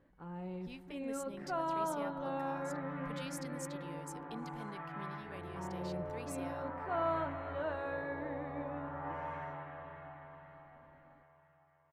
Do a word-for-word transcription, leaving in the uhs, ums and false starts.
I You've been listening to a three C R podcast, produced in the studios of independent community radio station three C R.